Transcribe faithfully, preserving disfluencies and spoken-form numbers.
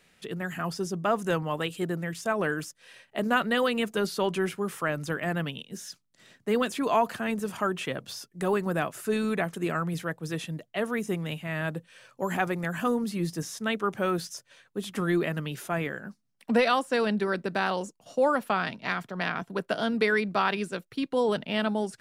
in their houses above them while they hid in their cellars, and not knowing if those soldiers were friends or enemies. They went through all kinds of hardships, going without food after the armies requisitioned everything they had, or having their homes used as sniper posts, which drew enemy fire. They also endured the battle's horrifying aftermath, with the unburied bodies of people and animals